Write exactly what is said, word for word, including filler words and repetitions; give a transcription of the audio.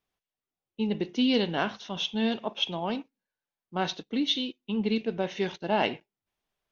Yn de betiide nacht fan sneon op snein moast de plysje yngripe by fjochterij.